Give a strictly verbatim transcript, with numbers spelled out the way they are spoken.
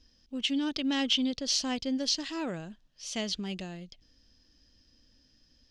"Would you not imagine it a sight in the Sahara?" says my guide.